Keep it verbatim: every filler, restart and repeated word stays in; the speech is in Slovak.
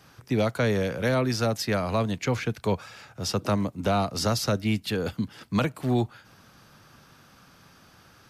aká je realizácia a hlavne čo všetko sa tam dá zasadiť, mrkvu.